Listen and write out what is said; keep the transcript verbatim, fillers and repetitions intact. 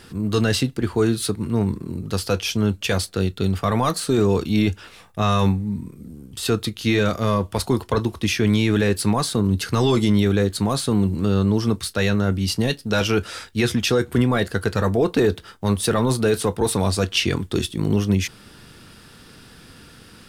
доносить приходится ну, достаточно часто эту информацию, и а, все-таки, а, поскольку продукт еще не является массовым, технология не является массовым, нужно постоянно объяснять. Даже если человек понимает, как это работает, он все равно задается вопросом, а зачем? То есть ему нужно еще...